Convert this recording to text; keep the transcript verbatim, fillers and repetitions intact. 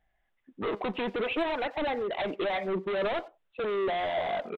كنت بتروحيها مثلا يعني زيارات في